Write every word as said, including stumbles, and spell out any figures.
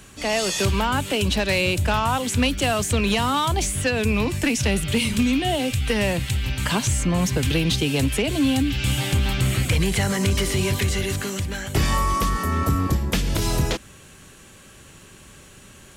Kailītu Mārtiņš, arī Kārlis, Miķels un Jānis, nu, trīsreiz brīvi minēt, kas mums par brīnišķīgiem ciemiņiem.